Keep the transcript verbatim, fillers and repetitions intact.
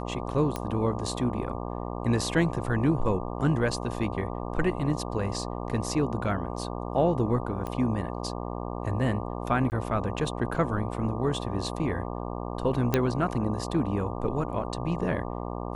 she closed the door of the studio. In the strength of her new hope, undressed the figure, put it in its place, concealed the garments, all the work of a few minutes. And then, finding her father just recovering from the worst of his fear, told him there was nothing in the studio but what ought to be there.